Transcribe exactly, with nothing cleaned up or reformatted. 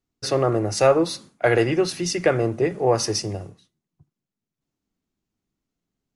Son amenazados, agredidos físicamente o asesinados.